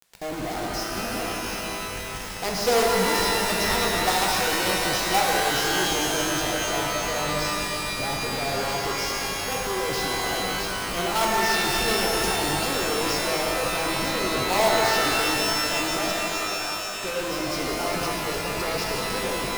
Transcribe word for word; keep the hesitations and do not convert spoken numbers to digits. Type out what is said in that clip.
And so this atomic blaster, Memphis Letter, is used in things like airplanes, rocket ball rockets, recreational items. And obviously here what we're trying to do is that if I'm hitting the ball or something and not going into the object that does the thing,